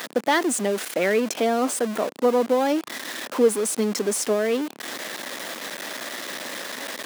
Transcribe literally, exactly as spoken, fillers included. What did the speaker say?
"But that is no fairy tale," said the little boy, who was listening to the story.